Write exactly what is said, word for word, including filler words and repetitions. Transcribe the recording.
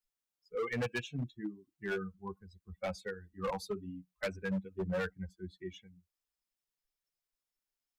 So in addition to your work as a professor, you're also the president of the American Association